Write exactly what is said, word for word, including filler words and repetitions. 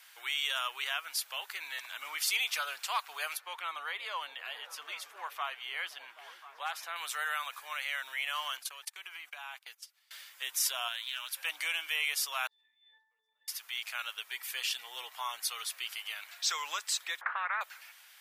We uh, we haven't spoken, and I mean, we've seen each other and talked, but we haven't spoken on the radio, and it's at least four or five years, and last time was right around the corner here in Reno, and so it's good to be back. It's, it's uh, you know, it's been good in Vegas the last few years, but it's nice to be kind of the big fish in the little pond, so to speak, again. So let's get caught up.